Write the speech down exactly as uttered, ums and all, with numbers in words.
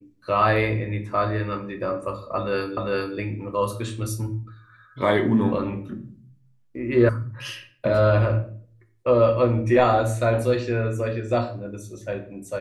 Rai in Italien haben die da einfach alle, alle Linken rausgeschmissen. Rai Uno. Und ja, äh, äh, und ja, es ist halt solche, solche Sachen, ne? Das ist halt ein Zeichen.